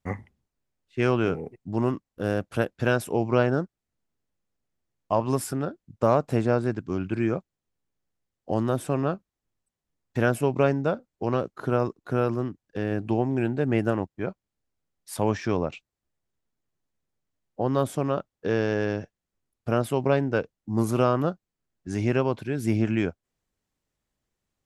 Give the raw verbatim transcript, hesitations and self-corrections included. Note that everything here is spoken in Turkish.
Ha? Şey oluyor. O- Bunun e, Pre- Prens Oberyn'ın ablasını dağa tecavüz edip öldürüyor. Ondan sonra Prens Oberyn da ona kral kralın e, doğum gününde meydan okuyor. Savaşıyorlar. Ondan sonra e, Prens Oberyn da mızrağını zehire batırıyor, zehirliyor.